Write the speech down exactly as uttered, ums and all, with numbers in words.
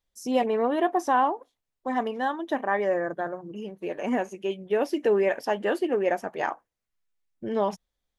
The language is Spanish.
Si a mí me hubiera pasado, pues a mí me da mucha rabia de verdad los hombres infieles, así que yo sí te hubiera, o sea, yo sí lo hubiera sapeado. No sé.